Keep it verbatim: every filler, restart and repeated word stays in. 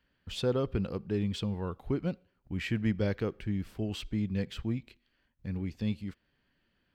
setup and updating some of our equipment. We should be back up to full speed next week, and we thank you.